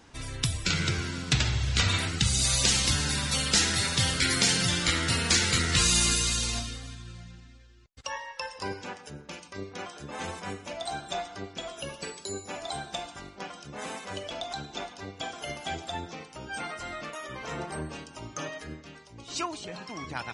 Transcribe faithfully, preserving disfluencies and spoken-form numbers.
休闲度假的